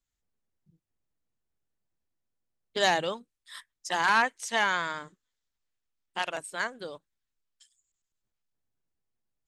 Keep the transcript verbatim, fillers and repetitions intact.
Claro. Chacha, arrasando.